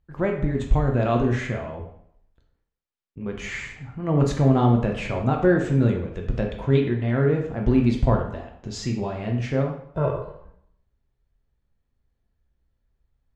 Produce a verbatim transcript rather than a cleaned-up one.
Redbeard's part of that other show, which I don't know what's going on with that show. I'm not very familiar with it, but that Create Your Narrative, I believe he's part of that, the C Y N show. Oh.